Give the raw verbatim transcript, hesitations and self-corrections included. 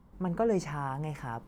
มันก็เลยช้าไงครับ